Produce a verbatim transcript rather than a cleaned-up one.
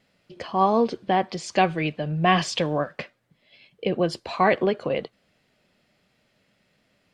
He called that discovery the masterwork. It was part liquid.